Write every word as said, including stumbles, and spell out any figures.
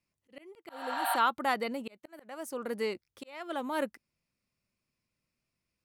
ரெண்டு கையிலயும் சாப்பிடாதேன்னு எத்தன தடவ சொல்றது? கேவலமா இருக்கு.